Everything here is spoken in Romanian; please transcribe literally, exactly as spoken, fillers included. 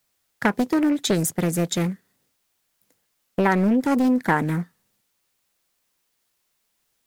Capitolul cincisprezece. La nunta din Cana.